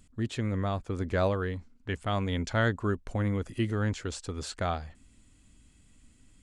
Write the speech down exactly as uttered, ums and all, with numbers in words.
Reaching the mouth of the gallery, they found the entire group pointing with eager interest to the sky.